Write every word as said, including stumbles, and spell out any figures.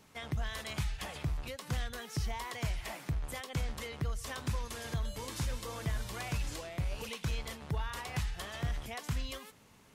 땅판에 끝판왕 차례 땅을 흔들고 삼 분은 엄부 충분한 race 분위기는 wire Catch me on